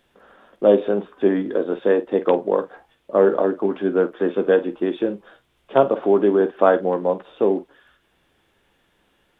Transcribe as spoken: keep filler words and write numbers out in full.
licensed to, as I say, take up work or, or go to their place of education, can't afford to wait five more months. So